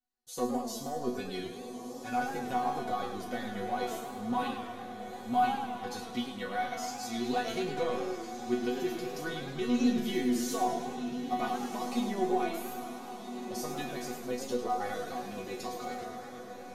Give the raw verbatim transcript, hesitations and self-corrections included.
someone smaller than you, and I think the other guy who was banging your wife might, might have just beaten your ass. So you let him go with the fifty-three million views song about fucking your wife. Or some dude makes a, makes a joke about my haircut, and he'll be a tough guy.